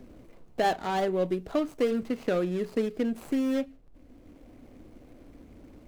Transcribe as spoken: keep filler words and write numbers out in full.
that I will be posting to show you so you can see